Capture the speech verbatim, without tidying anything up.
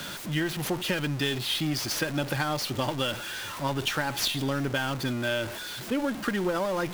years before Kevin did, she's setting up the house with all the all the traps she learned about, and uh, they worked pretty well. I like